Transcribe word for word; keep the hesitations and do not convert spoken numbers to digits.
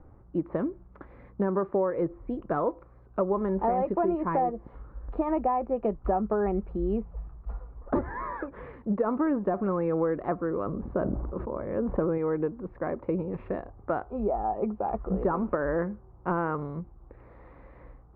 eats him. Number four is seat belts. A woman frantically tries... I like when he tries... said, can a guy take a dumper in peace? Dumper is definitely a word everyone's said before. It's definitely a word to describe taking a shit. But yeah, exactly. Dumper. Um,